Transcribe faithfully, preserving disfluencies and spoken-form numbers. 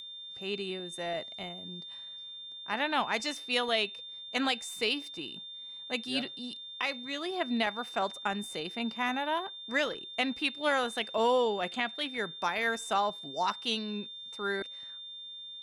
pay to use it. And I don't know. I just feel like, and like safety, like yeah. you, you, I really have never felt unsafe in Canada, really. And people are just like, oh, I can't believe you're by yourself walking through.